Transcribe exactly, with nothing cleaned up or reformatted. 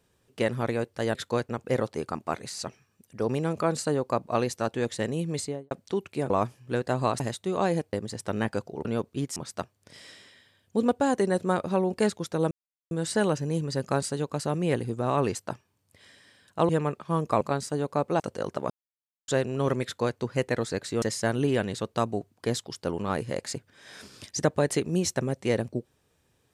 Harjoittajaksi Koetna erotiikan parissa. Dominan kanssa, joka alistaa työkseen ihmisiä, ja tutkijalla löytää haaste lähestyy aiheteemisesta näkökulman jo itsemasta. Mutta mä päätin, että mä haluan keskustella myös sellaisen ihmisen kanssa, joka saa mielihyvää alista. Alun hieman hankala kanssa, joka on lähtateltava. Usein normiksi koettu heteroseksi on itsessään liian iso tabu keskustelun aiheeksi. Sitä paitsi mistä mä tiedän, kun